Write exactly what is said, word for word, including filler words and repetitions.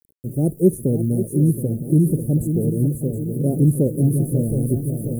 ret ekstraordinært inden for, inden for kampsport, inden for, ja, inden for, inden for karate.